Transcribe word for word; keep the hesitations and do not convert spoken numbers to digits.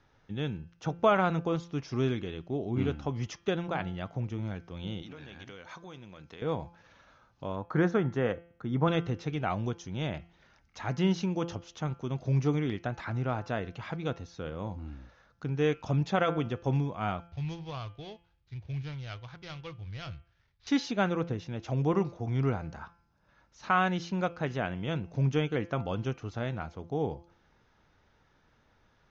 는 적발하는 건수도 줄어들게 되고 오히려 음. 더 위축되는 거 아니냐 공정위 활동이 이런 네. 얘기를 하고 있는 건데요. 어 그래서 이제 그 이번에 대책이 나온 것 중에 자진 신고 접수 창구는 공정위로 일단 단일화하자 이렇게 합의가 됐어요. 음. 근데 검찰하고 이제 법무 아 법무부하고 지금 공정위하고 합의한 걸 보면 실시간으로 대신에 정보를 공유를 한다. 사안이 심각하지 않으면 공정위가 일단 먼저 조사에 나서고.